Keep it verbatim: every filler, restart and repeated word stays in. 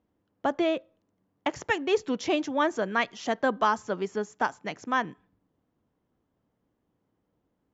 But they expect this to change once the night shuttle bus services starts next month.